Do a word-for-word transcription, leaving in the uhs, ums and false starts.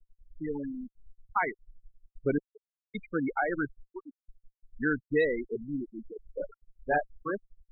feeling tired. But if you reach for the Irish Spring, your day immediately gets better. That crisp